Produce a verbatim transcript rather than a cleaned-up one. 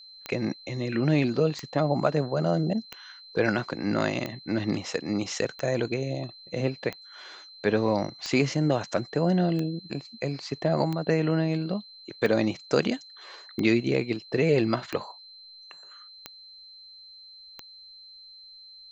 Que en, en el uno y el dos el sistema de combate es bueno también, pero no es, no es, no es ni, cer- ni cerca de lo que es el tres. Pero sigue siendo bastante bueno el, el- el sistema de combate del uno y el dos. y- Pero en historia, yo diría que el tres es el más flojo.